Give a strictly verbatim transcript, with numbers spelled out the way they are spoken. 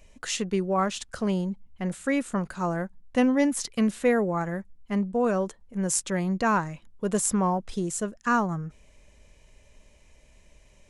Should be washed clean and free from color, then rinsed in fair water and boiled in the strained dye with a small piece of alum.